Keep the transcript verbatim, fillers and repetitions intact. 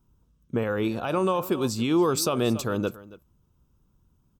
Mary, I don't know if it was you or some intern that